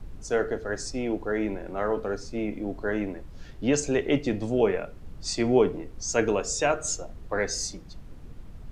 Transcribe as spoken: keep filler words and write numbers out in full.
Церковь России и Украины, народ России и Украины. Если эти двое сегодня согласятся просить,